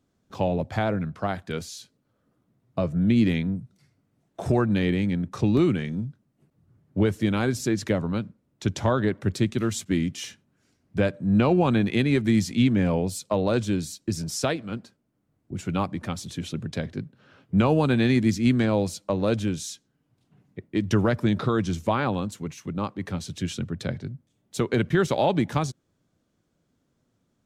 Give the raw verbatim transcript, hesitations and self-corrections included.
call a pattern and practice of meeting, coordinating, and colluding with the United States government to target particular speech that no one in any of these emails alleges is incitement, which would not be constitutionally protected. No one in any of these emails alleges it directly encourages violence, which would not be constitutionally protected. So it appears to all be constitutionally